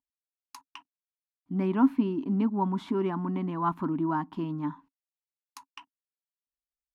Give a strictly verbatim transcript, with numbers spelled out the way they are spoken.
Nairobi nĩguo mũciĩ ũrĩa mũnene wa bũrũri wa Kenya.